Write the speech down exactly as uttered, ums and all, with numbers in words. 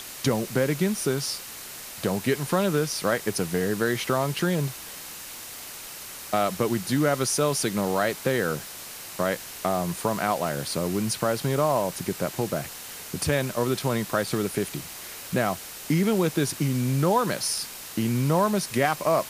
don't bet against this. Don't get in front of this, right? It's a very, very strong trend. Uh, but we do have a sell signal right there, right, um, from Outlier. So it wouldn't surprise me at all to get that pullback. The ten over the twenty, price over the fifty. Now, even with this enormous, enormous gap up